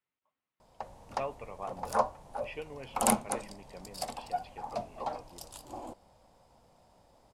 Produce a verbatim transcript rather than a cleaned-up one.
D'altra banda, això no es refereix únicament a la ciència administrativa.